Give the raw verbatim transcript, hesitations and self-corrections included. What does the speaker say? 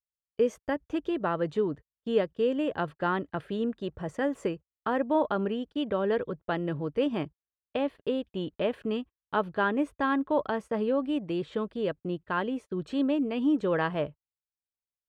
इस तथ्य के बावजूद कि अकेले अफ़गान अफ़ीम की फसल से अरबों अमरीकी डॉलर उत्पन्न होते हैं, एफ़ ए टी एफ़ ने अफ़गानिस्तान को असहयोगी देशों की अपनी काली सूची में नहीं जोड़ा है।